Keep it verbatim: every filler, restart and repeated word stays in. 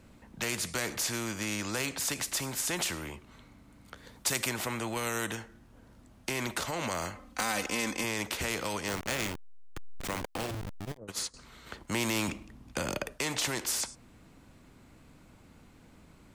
dates back to the late sixteenth century, taken from the word enkoma, I N N K O M A, from Old Norse, meaning uh, entrance